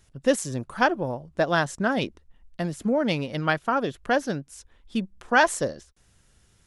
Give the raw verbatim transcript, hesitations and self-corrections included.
But this is incredible that last night and this morning in my Father's presence, he presses